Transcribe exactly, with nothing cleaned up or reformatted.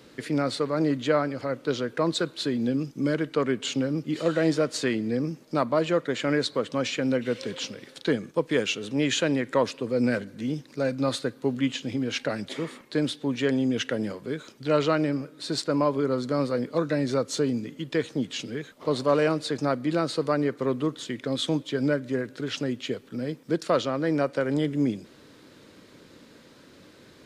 Finansowanie działań o charakterze koncepcyjnym, merytorycznym i organizacyjnym na bazie określonej społeczności energetycznej, w tym po pierwsze zmniejszenie kosztów energii dla jednostek publicznych i mieszkańców, w tym spółdzielni mieszkaniowych, wdrażaniem systemowych rozwiązań organizacyjnych i technicznych pozwalających na bilansowanie produkcji i konsumpcji energii elektrycznej i cieplnej wytwarzanej na terenie gmin.